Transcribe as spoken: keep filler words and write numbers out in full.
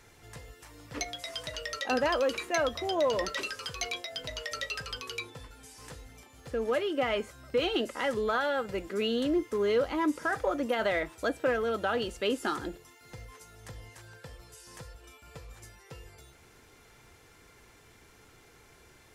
Oh, that looks so cool. So what do you guys think? I love the green, blue, and purple together. Let's put our little doggy's face on.